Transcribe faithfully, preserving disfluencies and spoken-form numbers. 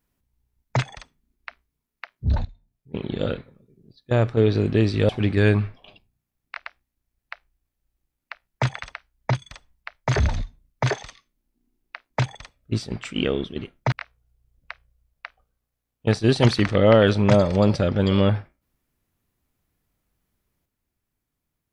Yeah, this guy plays at Daisy. That's pretty good. Decent trios with it. Yes, this M C P R is not one tap anymore.